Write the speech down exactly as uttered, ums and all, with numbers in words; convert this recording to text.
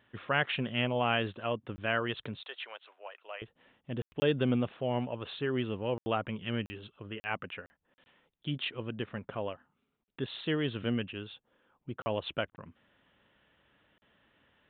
Refraction analyzed out the various constituents of white light and displayed them in the form of a series of overlapping images of the aperture, each of a different color. This series of images we call a spectrum.